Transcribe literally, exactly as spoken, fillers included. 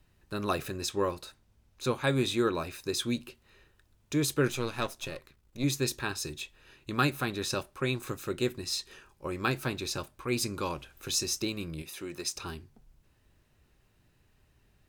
than life in this world. So how is your life this week? Do a spiritual health check. Use this passage. You might find yourself praying for forgiveness, or you might find yourself praising God for sustaining you through this time.